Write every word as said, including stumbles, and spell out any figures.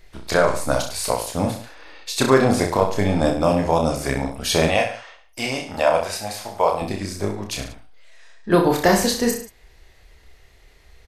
трябва с нашата собственост, ще бъдем закотвени на едно ниво на взаимоотношения и няма да сме свободни да ги задълбочим. Любовта съществува